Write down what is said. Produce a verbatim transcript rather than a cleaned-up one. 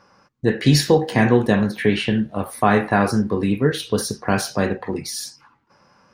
The peaceful candle demonstration of five thousand believers was suppressed by the police.